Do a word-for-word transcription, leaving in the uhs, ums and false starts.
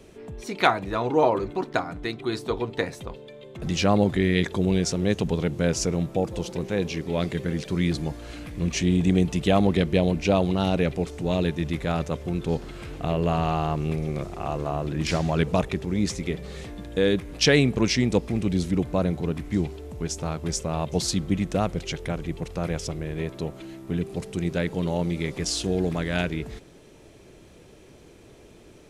si candida a un ruolo importante in questo contesto. Diciamo che il comune di Sammetto potrebbe essere un porto strategico anche per il turismo. Non ci dimentichiamo che abbiamo già un'area portuale dedicata appunto alla, alla, diciamo, alle barche turistiche. Eh, c'è in procinto appunto di sviluppare ancora di più questa, questa possibilità per cercare di portare a San Benedetto quelle opportunità economiche che solo magari